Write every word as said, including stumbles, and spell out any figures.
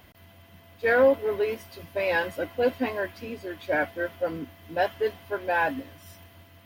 Gerald released to fans a cliffhanger teaser chapter from "Method for Madness".